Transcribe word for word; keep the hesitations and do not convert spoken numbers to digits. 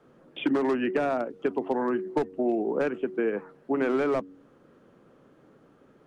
σημειολογικά και το φορολογικό που έρχεται, που είναι λέλα